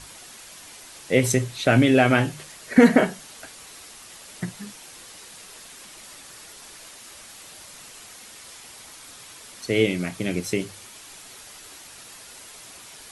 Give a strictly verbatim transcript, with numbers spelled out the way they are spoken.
Ese, Lamine Yamal. Sí, me imagino que sí.